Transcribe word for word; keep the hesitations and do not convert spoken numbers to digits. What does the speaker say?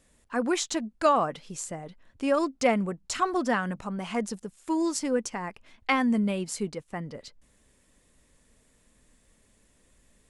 "I wish to God," he said, "the old den would tumble down upon the heads of the fools who attack and the knaves who defend it."